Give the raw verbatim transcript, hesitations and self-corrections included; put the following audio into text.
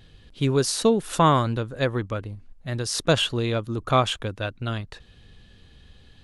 He was so fond of everybody, and especially of Lukashka that night.